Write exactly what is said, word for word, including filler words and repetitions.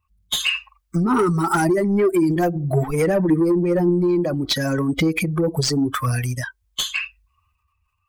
Maama alya nnyo endaggo era buli lwe mbeera ŋŋenda mu kyalo nteekeddwa okuzimutwalira.